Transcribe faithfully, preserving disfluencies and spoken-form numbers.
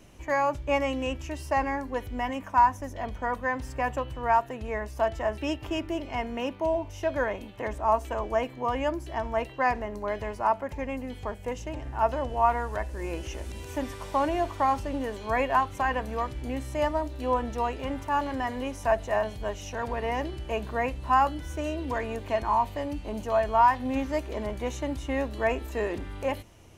trails and a nature center with many classes and programs scheduled throughout the year, such as beekeeping and maple sugaring. There's also Lake Williams and Lake Redmond, where there's opportunity for fishing and other water recreation. Since Colonial Crossing is right outside of York, New Salem, you'll enjoy in-town amenities such as the Sherwood Inn, a great pub scene where you can often enjoy live music in addition to great food. If